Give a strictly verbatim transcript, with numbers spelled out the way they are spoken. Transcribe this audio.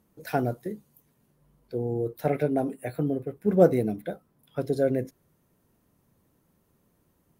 থানাতে। তো থানাটার নাম এখন মনে পড়ে পূর্বাদিয়া নামটা। হয়তো যারা নেতৃত্ব